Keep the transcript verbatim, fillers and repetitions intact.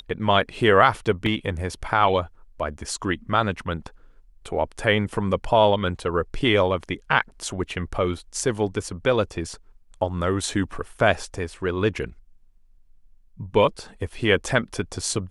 it might hereafter be in his power, by discreet management, to obtain from the Parliament a repeal of the acts which imposed civil disabilities on those who professed his religion. But if he attempted to subdue